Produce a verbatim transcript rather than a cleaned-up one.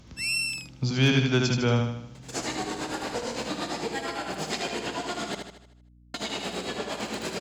Звери для тебя.